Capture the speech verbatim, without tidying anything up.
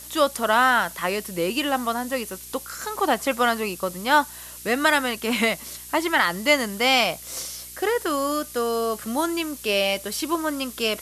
주어터랑 다이어트 내기를 한번 한 적이 있어서 또 큰 코 다칠 뻔한 적이 있거든요. 웬만하면 이렇게 하시면 안 되는데 그래도 또 부모님께 또 시부모님께